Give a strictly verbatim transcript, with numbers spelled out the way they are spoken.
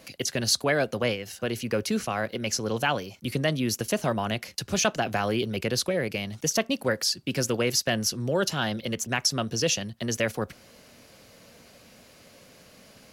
it's going to square out the wave, but if you go too far, it makes a little valley. You can then use the fifth harmonic to push up that valley and make it a square again. This technique works because the wave spends more time in its maximum position and is therefore